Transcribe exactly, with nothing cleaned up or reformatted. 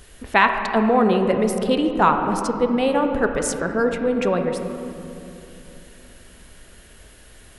In fact, a morning that Miss Katy thought must have been made on purpose for her to enjoy herself.